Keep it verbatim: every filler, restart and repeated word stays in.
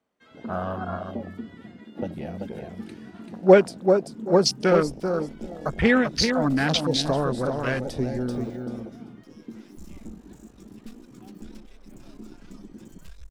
Um, but yeah, but yeah. What what was the the appearance on Nashville Star? What led to your?